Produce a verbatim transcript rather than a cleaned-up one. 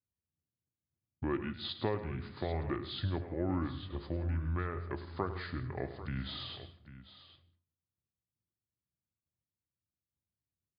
But its study found that Singaporeans have only met a fraction of these.